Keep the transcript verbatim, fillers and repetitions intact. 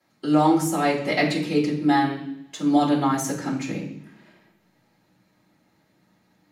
alongside the educated men to modernize the country.